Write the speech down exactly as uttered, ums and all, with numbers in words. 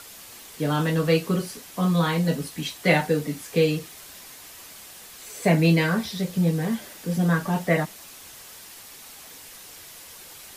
Děláme nový kurz online, nebo spíš terapeutický seminář, řekněme. To znamená taková terapie.